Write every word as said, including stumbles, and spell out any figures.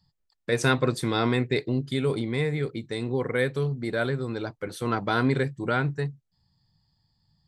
Pesan aproximadamente un kilo y medio y tengo retos virales donde las personas van a mi restaurante